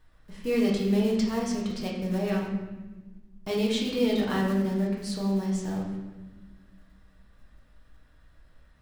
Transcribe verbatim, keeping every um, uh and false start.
I fear that you may entice her to take the veil, and if she did, I would never console myself.